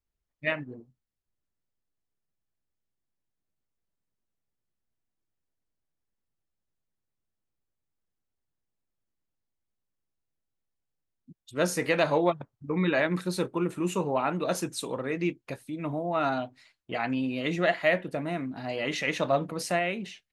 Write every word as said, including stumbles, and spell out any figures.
جامد. مش بس كده، هو في يوم من الايام خسر كل فلوسه، هو عنده اسيتس اوريدي تكفيه ان هو يعني يعيش بقى حياته تمام، هيعيش عيشه ضنك بس هيعيش.